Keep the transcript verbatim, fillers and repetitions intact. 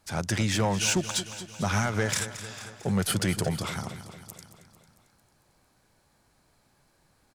Haar drie zoons zoekt naar haar weg om met verdriet om te gaan.